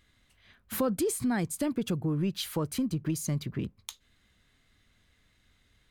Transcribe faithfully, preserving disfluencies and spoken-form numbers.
For dis night, temperature go reach fourteen degrees centigrade.